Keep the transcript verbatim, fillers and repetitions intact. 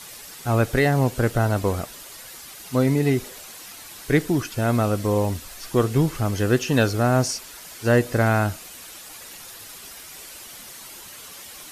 ale priamo pre Pána Boha. Moji milí, pripúšťam, alebo skôr dúfam, že väčšina z vás zajtra